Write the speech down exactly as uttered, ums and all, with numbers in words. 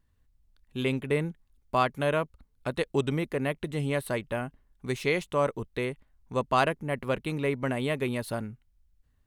LinkedIn, PartnerUp ਅਤੇ ਉੱਦਮੀ connect ਜਿਹੀਆਂ ਸਾਈਟਾਂ ਵਿਸ਼ੇਸ਼ ਤੌਰ ਉੱਤੇ ਵਪਾਰਕ ਨੈੱਟਵਰਕਿੰਗ ਲਈ ਬਣਾਈਆਂ ਗਈਆਂ ਸਨ।